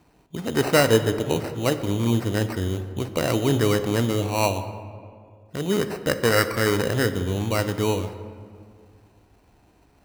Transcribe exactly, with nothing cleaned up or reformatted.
We had decided that the most likely means of entry was by a window at the end of the hall, and we expected our prey to enter the room by the door.